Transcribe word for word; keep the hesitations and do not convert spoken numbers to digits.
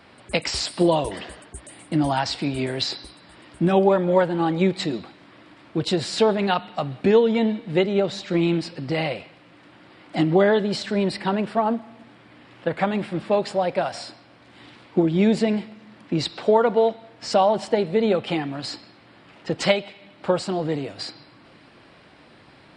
explode in the last few years. Nowhere more than on YouTube, which is serving up a billion video streams a day. And where are these streams coming from? They're coming from folks like us, who are using these portable solid-state video cameras to take personal videos.